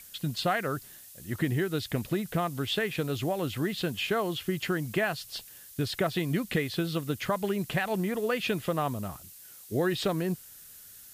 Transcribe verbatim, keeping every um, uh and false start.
Insider, and you can hear this complete conversation as well as recent shows featuring guests discussing new cases of the troubling cattle mutilation phenomenon. Worrisome in